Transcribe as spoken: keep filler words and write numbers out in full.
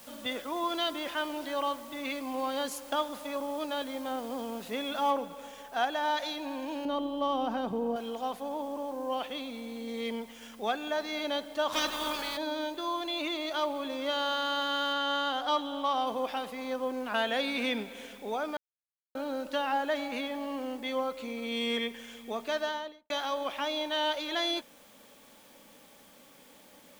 يسبحون بحمد ربهم ويستغفرون لمن في الأرض ألا إن الله هو الغفور الرحيم والذين اتخذوا من دونه أولياء الله حفيظ عليهم وما أنت عليهم بوكيل وكذلك أوحينا إليك